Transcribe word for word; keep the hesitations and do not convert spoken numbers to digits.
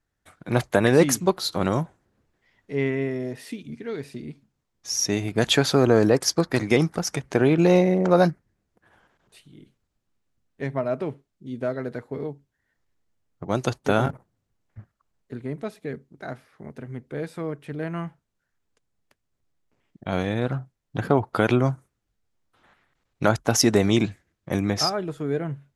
¿No está en el Sí, Xbox o no? eh, sí, creo que sí. Sí, cacho eso de lo del Xbox, que el Game Pass, que es terrible bacán. Sí, es barato y da caleta de juego. ¿A cuánto Yo está? com- el Game Pass que ah, como tres mil pesos chilenos. A ver, deja buscarlo. No, está a siete mil el mes. Ah, y lo subieron.